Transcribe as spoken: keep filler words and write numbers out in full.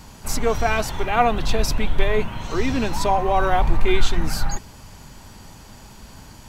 to go fast, but out on the Chesapeake Bay or even in saltwater applications,